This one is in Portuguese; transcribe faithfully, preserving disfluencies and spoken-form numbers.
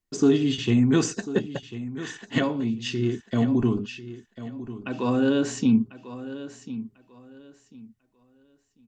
Pessoas de gêmeos, pessoas de gêmeos, realmente é um grude. É um grude. Agora sim, agora sim, agora sim, agora sim.